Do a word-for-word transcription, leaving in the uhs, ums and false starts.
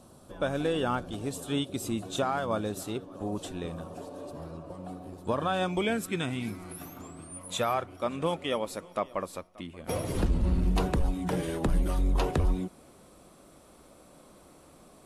पहले यहाँ की हिस्ट्री किसी चाय वाले से पूछ लेना, वरना एम्बुलेंस की नहीं चार कंधों की आवश्यकता पड़ सकती है।